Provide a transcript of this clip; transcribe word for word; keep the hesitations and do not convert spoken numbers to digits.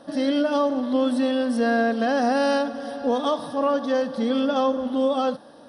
الأرض زلزالها وأخرجت الأرض